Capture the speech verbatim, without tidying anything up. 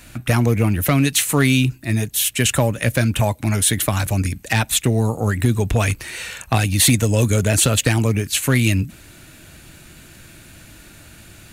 Download it on your phone. It's free, and it's just called F M Talk one oh six point five on the App Store or at Google Play. Uh, you see the logo. That's us. Download it. It's free, and